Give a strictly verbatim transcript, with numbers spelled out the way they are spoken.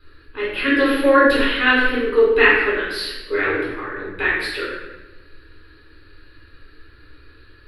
I can't afford to have him go back on us, growled Arnold Baxter.